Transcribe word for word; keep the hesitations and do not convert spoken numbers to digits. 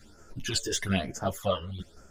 just disconnect, have fun.